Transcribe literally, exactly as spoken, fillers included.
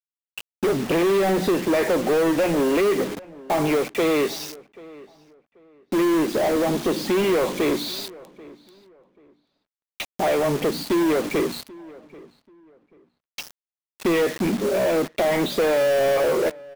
Your brilliance is like a golden lid on your face. Please, I want to see your face. I want to see your face. See, at uh, times uh,